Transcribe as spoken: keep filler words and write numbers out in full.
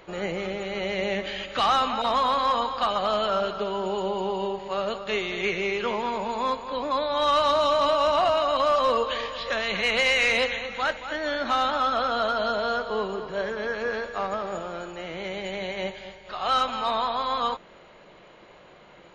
का मौका दो फकीरों को, शहे फतहा उधर आने का मौका।